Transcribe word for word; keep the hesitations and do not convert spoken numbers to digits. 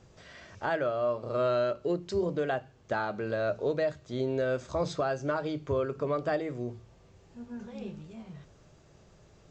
Alors, euh, autour de la table, Aubertine, Françoise, Marie, Paul, comment allez-vous? Très bien.